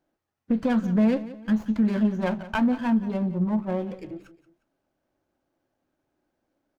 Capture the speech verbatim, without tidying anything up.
Peters Bay ainsi que les réserves amérindiennes de Morrell et de St.